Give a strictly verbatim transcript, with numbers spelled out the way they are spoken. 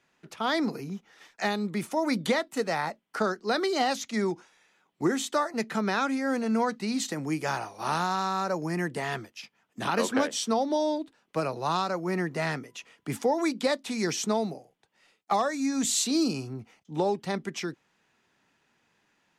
timely. And before we get to that, Kurt, let me ask you, we're starting to come out here in the Northeast, and we got a lot of winter damage. Not as okay. much snow mold, but a lot of winter damage. Before we get to your snow mold, are you seeing low temperature?